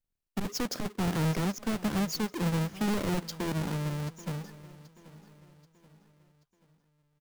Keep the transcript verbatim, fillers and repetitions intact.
Hierzu trägt man einen Ganzkörperanzug, in dem viele Elektroden eingenäht sind.